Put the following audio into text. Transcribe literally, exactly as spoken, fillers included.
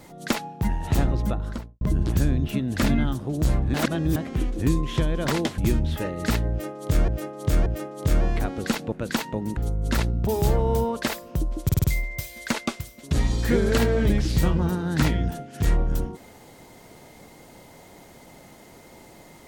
Hersbach, Hühnchen, Hühnerhof, Hühnerberg, Hühnscheiderhof, Jüngsfeld. Kappes, Buppes, Bunk, Boot. Königshammer.